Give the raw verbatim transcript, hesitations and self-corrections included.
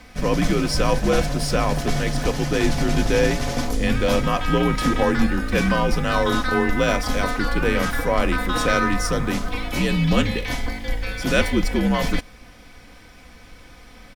Probably go to southwest to south for the next couple days during the day, and uh, not blowing too hard, either ten miles an hour or less after today on Friday for Saturday, Sunday, and Monday. So that's what's going on for